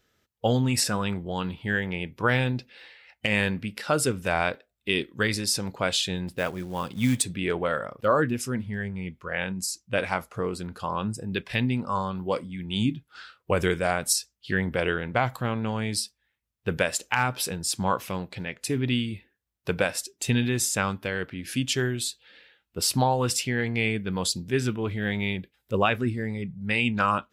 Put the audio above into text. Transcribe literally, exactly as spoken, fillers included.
only selling one hearing aid brand. And because of that, it raises some questions that we want you to be aware of. There are different hearing aid brands that have pros and cons, and depending on what you need, whether that's hearing better in background noise, the best apps and smartphone connectivity, the best tinnitus sound therapy features, the smallest hearing aid, the most invisible hearing aid, the Lively hearing aid may not